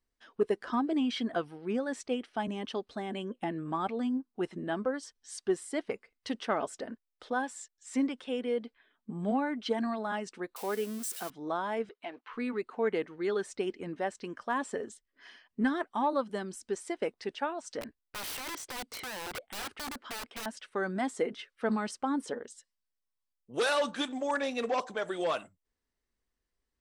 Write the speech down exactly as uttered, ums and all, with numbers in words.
With a combination of real estate financial planning and modeling with numbers specific to Charleston, plus syndicated, more generalized recordings of live and pre-recorded real estate investing classes, not all of them specific to Charleston. Be sure to stay tuned after the podcast for a message from our sponsors. Well, good morning and welcome, everyone.